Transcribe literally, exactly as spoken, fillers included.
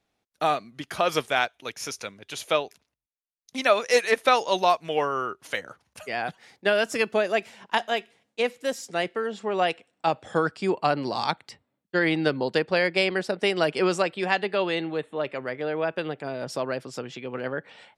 um, because of that like system. It just felt, you know, it, it felt a lot more fair. Yeah, no, that's a good point. Like, I, like if the snipers were like a perk you unlocked during the multiplayer game or something, like it was like you had to go in with like a regular weapon, like a assault rifle, submachine gun, whatever,